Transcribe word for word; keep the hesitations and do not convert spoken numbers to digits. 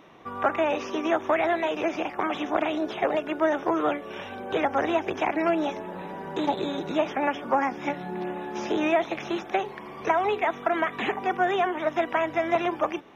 Porque si Dios fuera de una iglesia es como si fuera hincha de un equipo de fútbol y lo podría fichar Núñez. Y, y, y eso no se puede hacer. Si Dios existe, la única forma que podríamos hacer para entenderle un poquito